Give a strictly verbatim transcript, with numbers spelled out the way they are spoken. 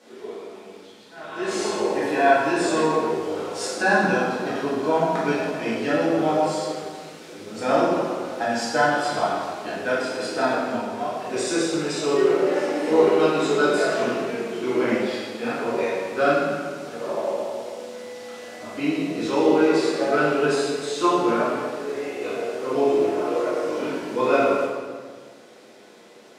This, if you have this so standard, it will come with a yellow glass valve and a standard slide. Yeah, that's the standard mode. The system is so four twenty, so that's the, the range. Yeah? Okay. Then B is always when there is somewhere a whatever.